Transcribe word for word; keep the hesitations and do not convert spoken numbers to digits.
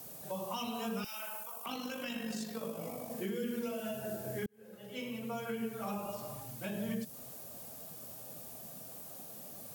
For alle verden, for alle mennesker. Uten, ingen var utelatt, men du